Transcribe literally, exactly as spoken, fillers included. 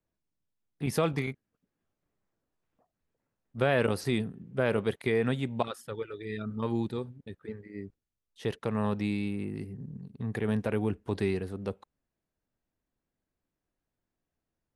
I soldi, vero, sì, vero, perché non gli basta quello che hanno avuto e quindi cercano di incrementare quel potere, sono d'accordo.